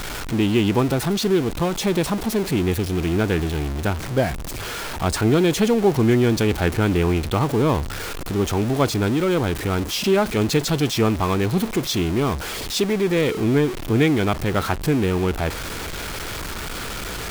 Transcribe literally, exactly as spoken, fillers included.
근데 이게 이번 달 삼십 일부터 최대 삼 퍼센트 이내 수준으로 인하될 예정입니다. 네. 아, 작년에 최종고 금융위원장이 발표한 내용이기도 하고요. 그리고 정부가 지난 일월에 발표한 취약 연체 차주 지원 방안의 후속 조치이며 십일 일에 은행, 은행연합회가 같은 내용을 발표